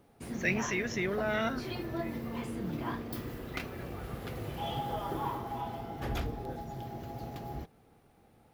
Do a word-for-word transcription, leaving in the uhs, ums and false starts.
醒少少啦！